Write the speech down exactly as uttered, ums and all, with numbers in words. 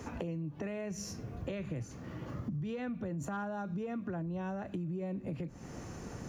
en tres ejes, bien pensada, bien planeada y bien ejecutada.